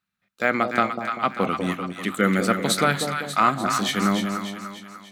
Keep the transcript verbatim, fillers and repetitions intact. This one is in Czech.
témata a podobně. Děkujeme za poslech a naslyšenou.